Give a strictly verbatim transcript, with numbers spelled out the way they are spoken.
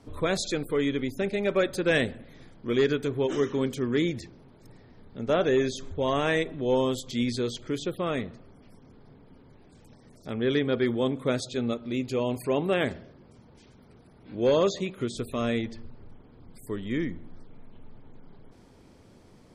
question for you to be thinking about today related to what we're going to read. And that is, why was Jesus crucified? And really maybe one question that leads on from there. Was he crucified for you?